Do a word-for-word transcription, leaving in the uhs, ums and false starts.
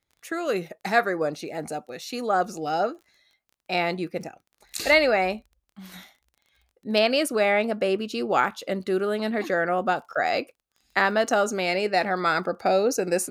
truly everyone she ends up with. She loves love, and you can tell. But anyway, Manny is wearing a Baby G watch and doodling in her journal about Craig. Emma tells Manny that her mom proposed, and this